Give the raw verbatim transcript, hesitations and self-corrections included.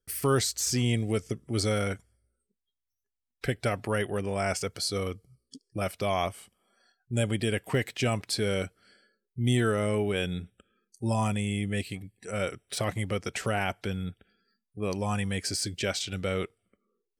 first scene with the, was a picked up right where the last episode left off, and then we did a quick jump to Miro and Lonnie making uh talking about the trap, and the Lonnie makes a suggestion about